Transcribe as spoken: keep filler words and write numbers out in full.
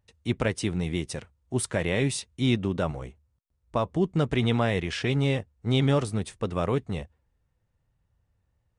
и противный ветер, ускоряюсь и иду домой, попутно принимая решение не мерзнуть в подворотне